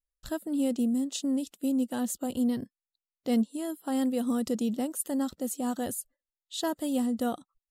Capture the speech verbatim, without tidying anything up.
treffen hier die Menschen nicht weniger als bei ihnen. Denn hier feiern wir heute die längste Nacht des Jahres, Shab-e Yalda,